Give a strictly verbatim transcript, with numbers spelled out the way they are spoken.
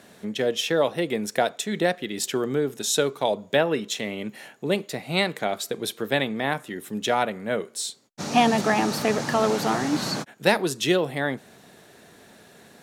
Judge Cheryl Higgins got two deputies to remove the so-called belly chain linked to handcuffs that was preventing Matthew from jotting notes. Hannah Graham's favorite color was orange. That was Jill Harrington.